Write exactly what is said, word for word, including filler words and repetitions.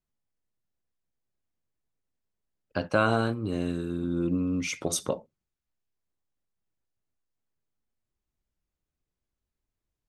Platane, euh, je pense pas.